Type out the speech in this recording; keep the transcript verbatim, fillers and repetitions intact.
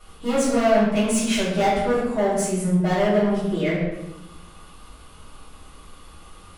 He is well and thinks he shall get through the cold season better than we feared.